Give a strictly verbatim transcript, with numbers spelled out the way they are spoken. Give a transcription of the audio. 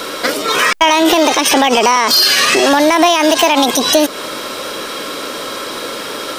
ఎంత కష్టపడ్డా మొన్న పోయి అందుకరా నీకు ఇచ్చి